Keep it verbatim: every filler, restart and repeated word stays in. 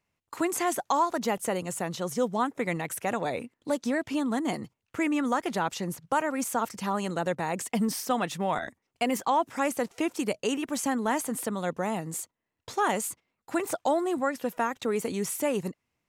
Quince has all the jet-setting essentials you'll want for your next getaway, like European linen, premium luggage options, buttery soft Italian leather bags, and so much more. And is all priced at fifty to eighty percent less than similar brands. Plus, Quince only works with factories that use safe and